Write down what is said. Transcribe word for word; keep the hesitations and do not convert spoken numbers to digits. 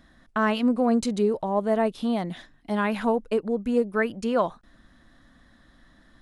I am going to do all that I can, and I hope it will be a great deal.